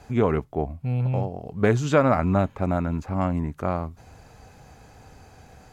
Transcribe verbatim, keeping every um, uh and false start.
그게 어렵고 음. 어, 매수자는 안 나타나는 상황이니까